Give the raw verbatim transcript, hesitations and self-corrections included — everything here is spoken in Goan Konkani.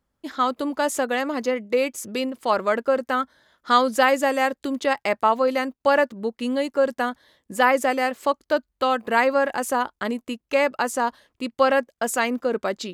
हांव तुमकां सगळे म्हाजे डेट्स बीन फॉरवर्ड करतां हांव जाय जाल्यार तुमच्या एपा वयल्यान परत बुकिंगय करतां जाय जाल्यार फकत तो ड्रायवर आसा आनी ती कॅब आसा ती परत असायन करपाची